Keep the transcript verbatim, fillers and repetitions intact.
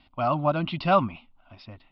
"Well, why don't you tell me?" I said.